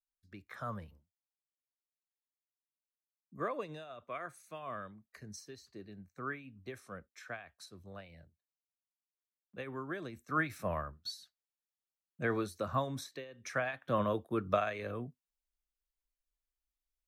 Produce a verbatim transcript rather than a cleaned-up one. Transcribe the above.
becoming. Growing up, our farm consisted in three different tracts of land. They were really three farms. There was the homestead tract on Oakwood Bayou.